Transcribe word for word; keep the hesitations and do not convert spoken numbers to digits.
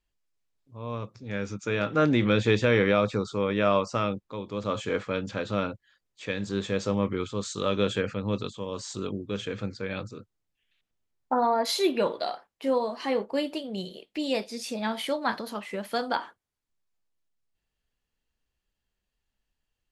哦，原来是这样。那你们学校有要求说要上够多少学分才算全职学生吗？比如说十二个学分，或者说十五个学分这样子。呃，是有的，就还有规定你毕业之前要修满多少学分吧。